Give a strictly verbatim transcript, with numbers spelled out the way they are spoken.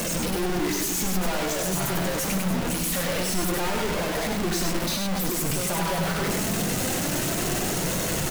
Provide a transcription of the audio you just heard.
guided by the people who changes inside them.